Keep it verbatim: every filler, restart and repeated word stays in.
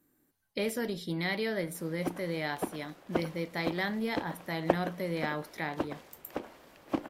Es originario del sudeste de Asia, desde Tailandia hasta el norte de Australia.